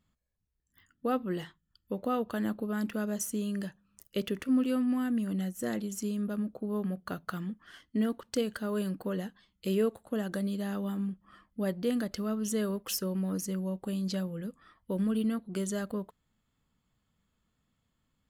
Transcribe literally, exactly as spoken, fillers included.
Wabula okwawukana ku bantu abasinga, ettutumu ly'omwami ono azze alizimba mu kuba omukkakkamu n'okuteekawo enkola ey'okukolaganira awamu, wadde nga tewabuzeewo okusoomoozebwa okw'enjawulo omuli n'okugezaako